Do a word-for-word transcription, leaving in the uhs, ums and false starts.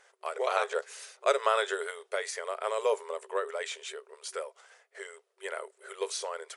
I had a what manager. Happened? I had a manager who basically, and I, and I love him and I have a great relationship with him still, who, you know, who loves signing to